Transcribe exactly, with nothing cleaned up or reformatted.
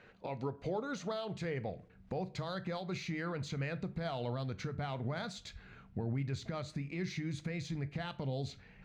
of Reporters Roundtable. Both Tarek El-Bashir and Samantha Pell are on the trip out west, where we discuss the issues facing the Capitals